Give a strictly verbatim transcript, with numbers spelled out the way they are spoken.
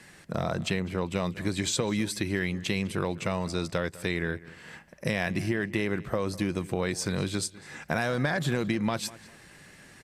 uh, James Earl Jones, because you're so used to hearing James Earl Jones as Darth Vader, and to hear David Prowse do the voice, and it was just, and I imagine it would be much